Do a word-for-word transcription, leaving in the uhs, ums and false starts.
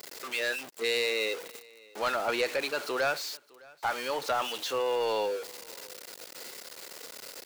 también, eh, bueno, había caricaturas. A mí me gustaba mucho